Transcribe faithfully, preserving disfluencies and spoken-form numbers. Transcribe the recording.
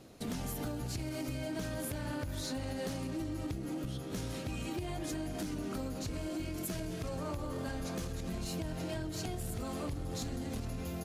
Blisko Ciebie na zawsze już i wiem, że tylko Ciebie chcę kochać, choćby świat miał się skończyć.